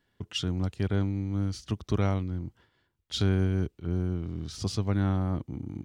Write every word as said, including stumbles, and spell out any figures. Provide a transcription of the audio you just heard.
czy lakierem strukturalnym, czy stosowania